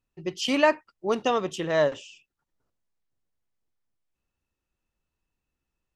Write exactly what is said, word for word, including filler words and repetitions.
بتشيلك وانت ما بتشيلهاش.